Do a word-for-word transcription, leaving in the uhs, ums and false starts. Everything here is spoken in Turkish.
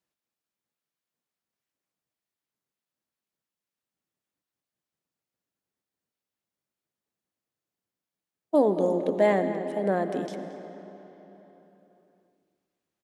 Oldu oldu beğendim. Fena değil.